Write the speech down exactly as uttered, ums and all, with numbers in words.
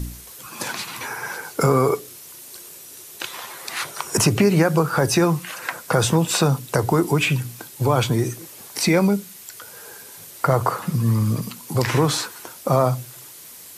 Теперь я бы хотел коснуться такой очень важной темы, как вопрос о